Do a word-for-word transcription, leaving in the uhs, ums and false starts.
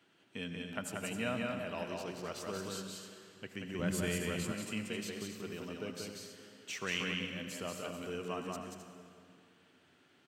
in Pennsylvania and had all these like wrestlers, like the U S A wrestling team basically for the Olympics, train and stuff and live on these